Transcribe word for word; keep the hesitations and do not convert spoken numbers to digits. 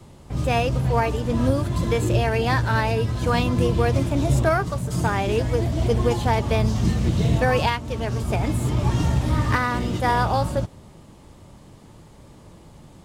Day before I'd even moved to this area, I joined the Worthington Historical Society, with, with which I've been very active ever since, and uh, also